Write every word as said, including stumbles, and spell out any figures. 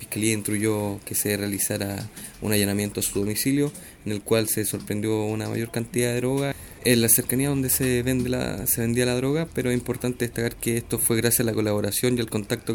Fiscalía instruyó que se realizara un allanamiento a su domicilio, en el cual se sorprendió una mayor cantidad de droga en la cercanía donde se vende la, se vendía la droga, pero es importante destacar que esto fue gracias a la colaboración y al contacto